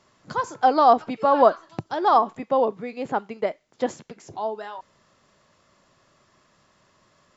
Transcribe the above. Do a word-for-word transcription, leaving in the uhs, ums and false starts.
cause a lot of people would a lot of people would bring in something that just speaks all well